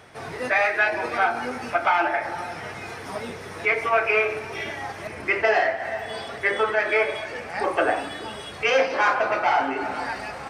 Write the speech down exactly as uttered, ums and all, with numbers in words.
शहर का दूसरा अस्पताल है, केतु अगे बिंदल है, केतु अगे कुतल है, ये सत्त अस्पताल ने